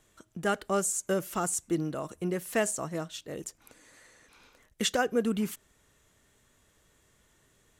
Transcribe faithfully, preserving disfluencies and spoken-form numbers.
das als äh, Fassbinder in der Fässer herstellt. Ich stelle mir du die